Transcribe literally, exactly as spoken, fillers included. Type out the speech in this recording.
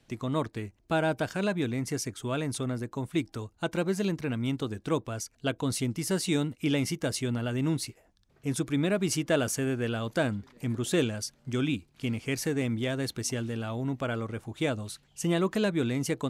Norte para atajar la violencia sexual en zonas de conflicto a través del entrenamiento de tropas, la concientización y la incitación a la denuncia. En su primera visita a la sede de la OTAN, en Bruselas, Joly, quien ejerce de enviada especial de la ONU para los refugiados, señaló que la violencia contra